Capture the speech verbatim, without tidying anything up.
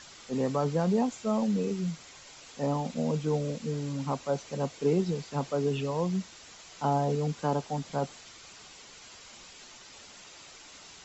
Ele é baseado em ação mesmo. É onde um, um rapaz que era preso, esse rapaz é jovem, aí um cara contrata